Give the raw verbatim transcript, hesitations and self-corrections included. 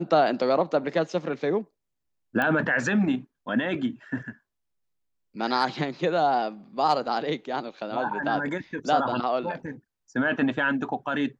انت انت جربت قبل كده تسافر الفيوم؟ لا، ما تعزمني وانا اجي. ما انا عشان كده بعرض عليك يعني الخدمات لا انا ما بتاعتي. جيتش لا ده بصراحه. انا انا هقول لك. سمعت سمعت ان في عندكم قريه